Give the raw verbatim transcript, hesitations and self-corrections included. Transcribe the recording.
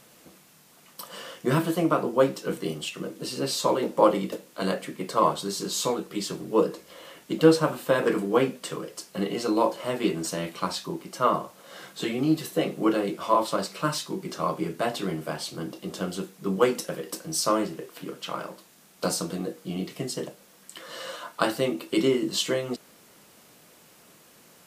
You have to think about the weight of the instrument. This is a solid-bodied electric guitar, so this is a solid piece of wood. It does have a fair bit of weight to it, and it is a lot heavier than, say, a classical guitar. So you need to think, would a half-size classical guitar be a better investment in terms of the weight of it and size of it for your child? That's something that you need to consider. I think it is the strings